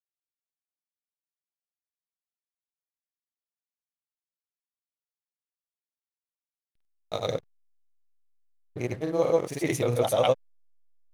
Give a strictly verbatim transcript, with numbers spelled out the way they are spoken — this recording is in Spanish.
Gitu, sí, sí, lo he usado.